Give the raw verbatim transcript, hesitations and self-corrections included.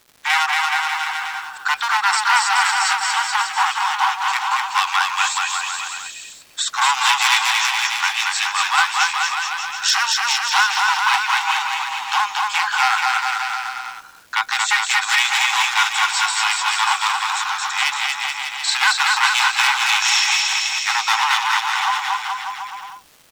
который рассказывает в скромной деревне провинции Баварии жил капитан Дон Кихот. Как и всякий дворянин, он гордился своим народом происхождением, свято хранил древнейший и родовой